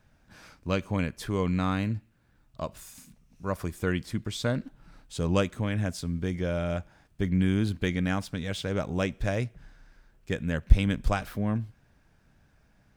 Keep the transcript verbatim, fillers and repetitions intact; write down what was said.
Litecoin at two oh nine, up th- roughly thirty-two percent. So Litecoin had some big uh, big news, big announcement yesterday about LitePay, getting their payment platform.